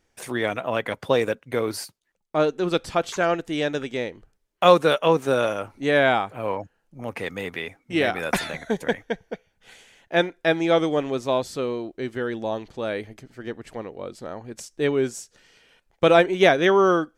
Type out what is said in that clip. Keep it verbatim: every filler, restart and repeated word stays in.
three on like a play that goes. Uh, there was a touchdown at the end of the game. Oh the oh the yeah. Oh okay maybe yeah maybe that's a negative three. and and the other one was also a very long play. I forget which one it was now. It's it was, but I yeah they were